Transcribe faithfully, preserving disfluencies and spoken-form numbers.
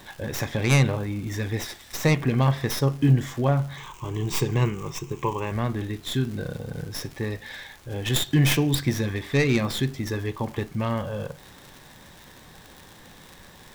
Euh, ça fait rien, là. Ils avaient simplement fait ça une fois en une semaine. C'était pas vraiment de l'étude. Euh, C'était euh, juste une chose qu'ils avaient fait et ensuite ils avaient complètement... Euh,